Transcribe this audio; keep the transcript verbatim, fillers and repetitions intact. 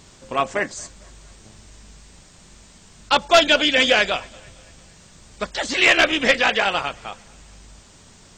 Profits. अब कोई नबी नहीं आएगा, तो किस लिए नबी भेजा जा रहा था?